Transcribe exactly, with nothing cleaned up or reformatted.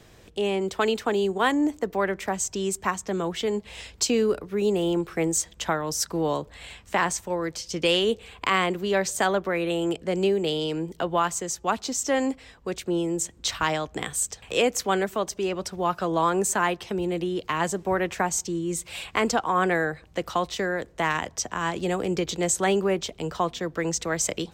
In twenty twenty-one, the Board of Trustees passed a motion to rename Prince Charles School. Fast forward to today, and we are celebrating the new name, Oasis Waterston, which means child nest. It's wonderful to be able to walk alongside community as a Board of Trustees and to honor the culture that, uh, you know, Indigenous language and culture brings to our city.